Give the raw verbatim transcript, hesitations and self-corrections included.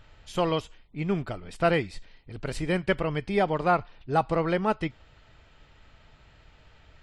solos y nunca lo estaréis. El presidente prometía abordar la problemática